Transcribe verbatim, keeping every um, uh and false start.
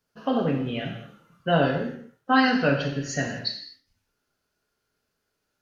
the following year, though by a vote of the Senate.